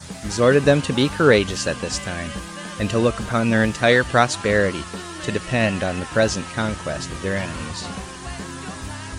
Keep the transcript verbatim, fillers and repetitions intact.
exhorted them to be courageous at this time, and to look upon their entire prosperity to depend on the present conquest of their enemies.